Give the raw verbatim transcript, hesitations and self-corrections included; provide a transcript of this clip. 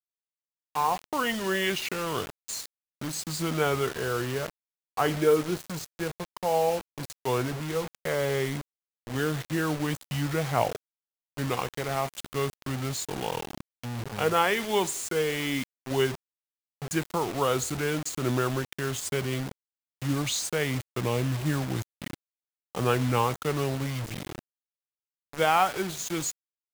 offering reassurance. This is another area. I know this is difficult. It's going to be okay. We're here with you to help. You're not going to have to go through this alone. Mm-hmm. And I will say with different residents in a memory care setting, you're safe and I'm here with you. And I'm not going to leave you. That is just